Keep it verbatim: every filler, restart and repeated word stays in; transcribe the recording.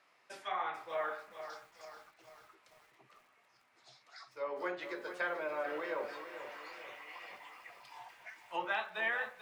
That's fine, Clark. Clark, Clark, Clark. So when'd you get the tenement on wheels? Oh, that there?